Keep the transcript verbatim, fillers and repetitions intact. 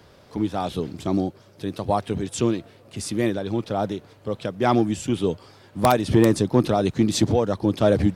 comitato, siamo trentaquattro persone che si viene dalle contrade, però che abbiamo vissuto varie esperienze in contrade, quindi si può raccontare a più